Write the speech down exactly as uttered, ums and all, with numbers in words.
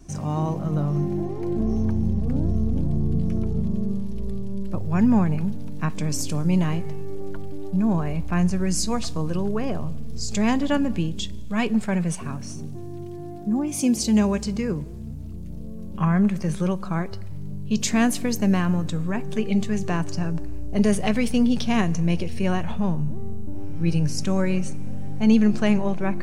It's all alone. But one morning, after a stormy night, Noi finds a resourceful little whale stranded on the beach right in front of his house. Noi seems to know what to do. Armed with his little cart, he transfers the mammal directly into his bathtub and does everything he can to make it feel at home, reading stories and even playing old records.